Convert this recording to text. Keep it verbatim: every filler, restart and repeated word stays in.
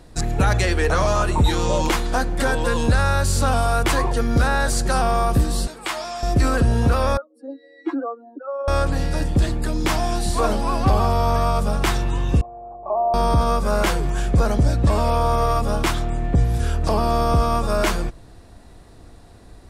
I gave it all to you. I got the NASA, take your mask off. You know, you don't know me. I think I'm awesome. Over, over, but I'm over, over.